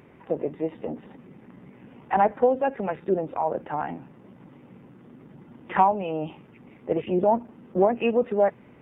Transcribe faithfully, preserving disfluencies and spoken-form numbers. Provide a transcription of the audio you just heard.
of existence. And I pose that to my students all the time. Tell me that if you don't weren't able to write